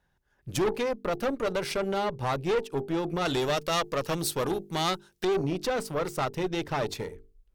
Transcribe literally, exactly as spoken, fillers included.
જો કે પ્રથમ પ્રદર્શનના ભાગ્યે જ ઉપયોગમાં લેવાતા પ્રથમ સ્વરૂપમાં તે નીચા સ્વર સાથે દેખાય છે.